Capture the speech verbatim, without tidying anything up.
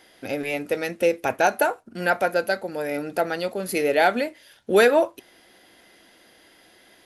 Evidentemente, patata, una patata como de un tamaño considerable, huevo